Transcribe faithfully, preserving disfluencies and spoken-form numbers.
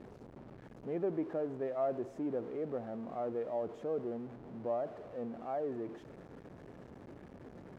Neither because they are the seed of Abraham are they all children, but in Isaac